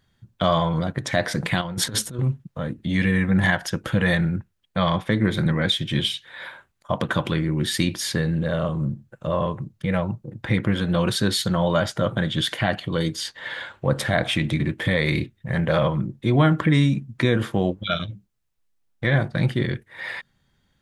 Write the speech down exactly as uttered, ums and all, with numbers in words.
um like a tax accounting system. Like you didn't even have to put in uh figures in the rest. You just pop a couple of your receipts and um uh you know papers and notices and all that stuff, and it just calculates what tax you're due to pay. And um it went pretty good for a while. Yeah, thank you.